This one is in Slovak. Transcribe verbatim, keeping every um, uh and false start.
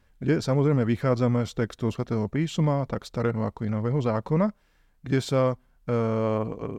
kde samozrejme vychádzame z textov Svätého písma, tak starého ako i nového zákona, kde sa e,